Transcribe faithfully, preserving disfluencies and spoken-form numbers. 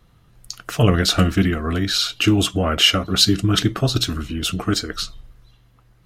Following its home video release, Jaws: Wide Shut received mostly positive reviews from critics.